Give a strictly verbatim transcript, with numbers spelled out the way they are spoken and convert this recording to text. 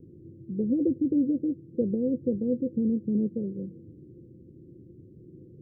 बहुत अच्छी तरीके से चबा चबा के खाना खाना चाहिए।